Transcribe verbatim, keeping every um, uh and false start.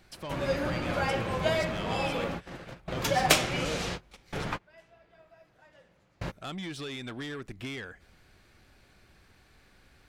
Phone didn't ring out to the voicemail. I was like, oh, I'm usually in the rear with the gear.